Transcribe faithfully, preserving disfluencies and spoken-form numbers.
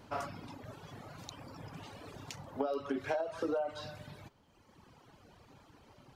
well prepared for that.